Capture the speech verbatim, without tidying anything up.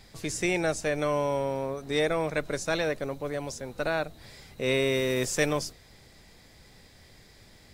Oficina se nos dieron represalias de que no podíamos entrar, eh, se nos